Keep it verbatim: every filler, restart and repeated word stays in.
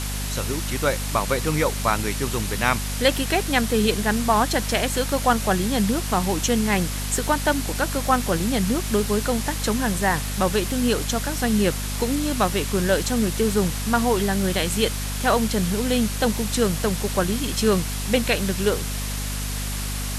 sở hữu trí tuệ, bảo vệ thương hiệu và người tiêu dùng Việt Nam. Lễ ký kết nhằm thể hiện gắn bó chặt chẽ giữa cơ quan quản lý nhà nước và hội chuyên ngành, sự quan tâm của các cơ quan quản lý nhà nước đối với công tác chống hàng giả, bảo vệ thương hiệu cho các doanh nghiệp cũng như bảo vệ quyền lợi cho người tiêu dùng mà hội là người đại diện. Theo ông Trần Hữu Linh, Tổng cục trưởng Tổng cục Quản lý thị trường, bên cạnh lực lượng